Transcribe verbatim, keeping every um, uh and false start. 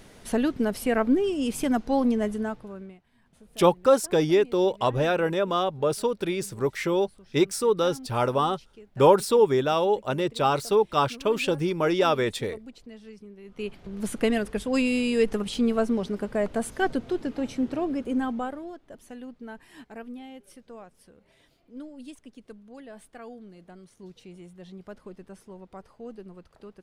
Абсолютно все равны и все наполнены одинаковыми. ચોક્કસ કહીએ તો અભયારણ્યમાં બસો ત્રીસ વૃક્ષો, એકસો દસ ઝાડવાં, દોઢસો વેલાઓ અને ચારસો કાષ્ઠૌષધિ મળી આવે છે. Ну, есть какие-то более остроумные в данном случае, здесь даже не подходит это слово подходы, но вот кто-то